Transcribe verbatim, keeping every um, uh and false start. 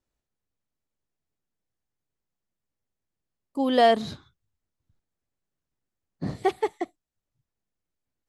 Cooler.